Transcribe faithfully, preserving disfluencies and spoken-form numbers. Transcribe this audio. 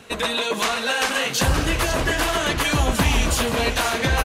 दिल वाला है जल्दी करते हाँ क्यों बीच में टांगा